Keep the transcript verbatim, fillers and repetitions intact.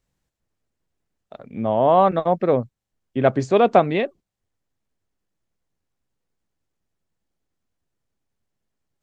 No, no, pero... ¿Y la pistola también?